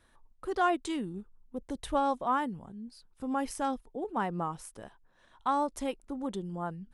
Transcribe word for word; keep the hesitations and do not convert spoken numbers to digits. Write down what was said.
could I do with the twelve iron ones for myself or my master? I'll take the wooden one,